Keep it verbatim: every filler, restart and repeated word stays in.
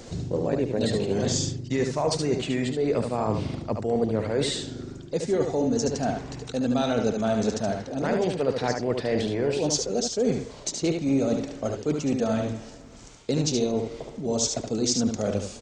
Well, why do you bring something else? You falsely accused me of um, a bomb in your house. If your home is attacked in the manner that mine was attacked, and my home's been attacked more times than yours. Well, that's true. To take you out or to put you down in jail was a policing imperative.